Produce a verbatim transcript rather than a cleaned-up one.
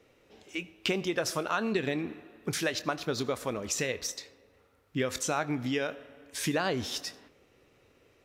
Kennt ihr das von anderen und vielleicht manchmal sogar von euch selbst? Wie oft sagen wir vielleicht?